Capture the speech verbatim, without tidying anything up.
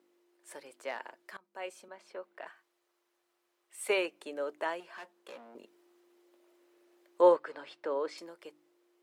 それじゃあ乾杯しましょうか。世紀の大発見に多くの人を押しのけ